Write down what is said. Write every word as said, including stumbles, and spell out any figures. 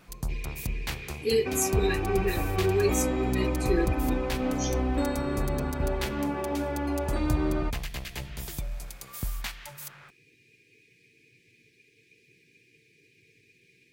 It's what you have always wanted to accomplish.